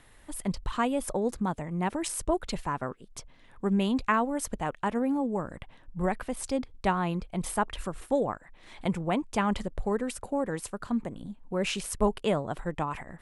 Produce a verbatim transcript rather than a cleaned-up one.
and pious old mother never spoke to Favourite, remained hours without uttering a word, breakfasted, dined, and supped for four, and went down to the porter's quarters for company, where she spoke ill of her daughter.